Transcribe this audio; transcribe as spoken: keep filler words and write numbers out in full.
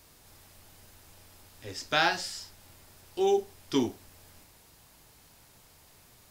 Espace auto.